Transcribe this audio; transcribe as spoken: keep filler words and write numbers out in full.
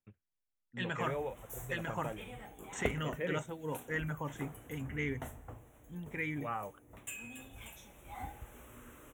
El Lo que mejor, veo a través de el la mejor. pantalla. Sí, ¿En no, te lo serio? aseguro, el mejor, sí. Es increíble. Increíble. Wow.